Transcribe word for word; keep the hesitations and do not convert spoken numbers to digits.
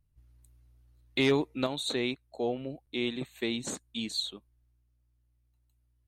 Eu não sei como ele fez isso.